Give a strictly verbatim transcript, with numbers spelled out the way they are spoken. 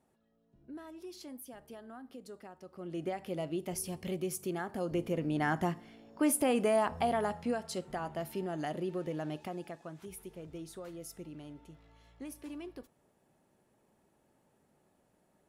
Ma gli scienziati hanno anche giocato con l'idea che la vita sia predestinata o determinata. Questa idea era la più accettata fino all'arrivo della meccanica quantistica e dei suoi esperimenti. L'esperimento